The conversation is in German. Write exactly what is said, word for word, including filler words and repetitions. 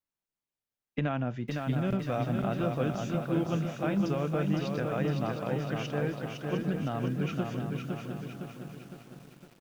In einer Vitrine waren alle Holzfiguren fein säuberlich der Reihe nach aufgestellt und mit Namen beschriftet.